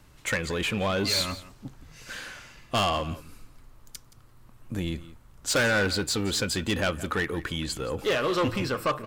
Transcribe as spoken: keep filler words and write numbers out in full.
translation-wise. Yeah. Um, the Sayonara's Zetsubou Sensei did have the great O Ps, though. Yeah, those O Ps are fucking